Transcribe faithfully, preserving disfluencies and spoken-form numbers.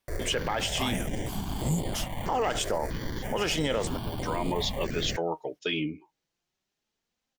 przepaści. Olać to. Może się nie rozmyć. Dramas of historical theme.